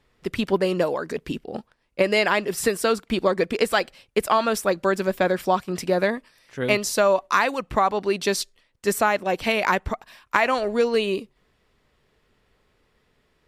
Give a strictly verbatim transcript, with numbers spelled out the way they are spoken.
the people they know are good people. And then I, since those people are good people, it's like, it's almost like birds of a feather flocking together. True. And so I would probably just decide like, hey, I, pro- I don't really,